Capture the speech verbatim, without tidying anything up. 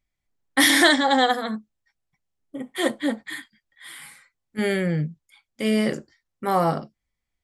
うん。で、まあ、